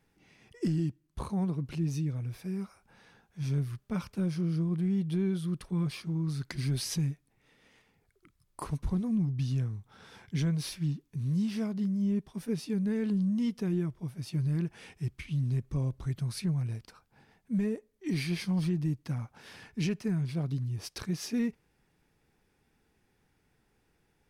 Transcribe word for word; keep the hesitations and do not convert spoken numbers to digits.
et prendre plaisir à le faire, je vous partage aujourd'hui deux ou trois choses que je sais. Comprenons-nous bien, je ne suis ni jardinier professionnel, ni tailleur professionnel, et puis n'ai pas prétention à l'être. Mais j'ai changé d'état. J'étais un jardinier stressé,